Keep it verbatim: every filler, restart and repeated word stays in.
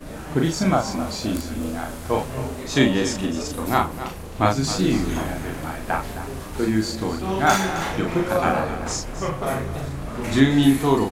クリスマスのシーズンになると、主イエス・キリストが貧しい海が出る前だというストーリーがよく語られます。住民登録